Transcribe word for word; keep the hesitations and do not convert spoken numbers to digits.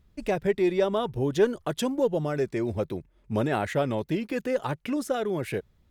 કેફેટેરિયામાં ભોજન અચંબો પમાડે તેવું હતું. મને આશા નહોતી કે તે આટલું સારું હશે.